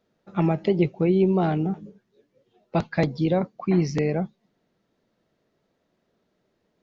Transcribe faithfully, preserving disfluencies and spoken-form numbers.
amategeko y'Imana bakagira kwizera